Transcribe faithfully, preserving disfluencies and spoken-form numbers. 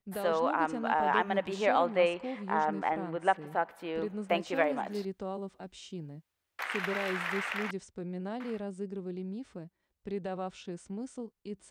So Должно быть, um, она uh, I'm going to подобна be here all пещерам day Lascaux в Южной um, and would love to Франции, talk to you. Thank you very предназначалась для much. ритуалов общины. Собираясь здесь, люди вспоминали и разыгрывали мифы, придававшие смысл и